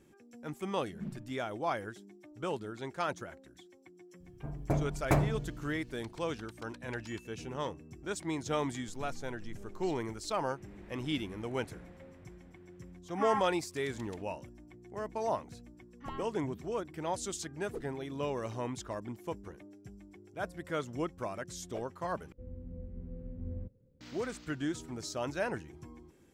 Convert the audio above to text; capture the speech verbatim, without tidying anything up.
and familiar to DIYers, builders, and contractors. So it's ideal to create the enclosure for an energy-efficient home. This means homes use less energy for cooling in the summer and heating in the winter. So more money stays in your wallet, where it belongs. Building with wood can also significantly lower a home's carbon footprint. That's because wood products store carbon. Wood is produced from the sun's energy.